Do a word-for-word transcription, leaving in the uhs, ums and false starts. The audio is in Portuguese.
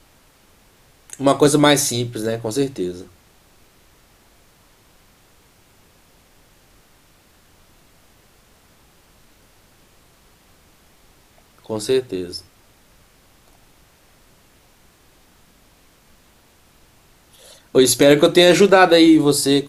Uma coisa mais simples, né? Com certeza. Com certeza. Eu espero que eu tenha ajudado aí você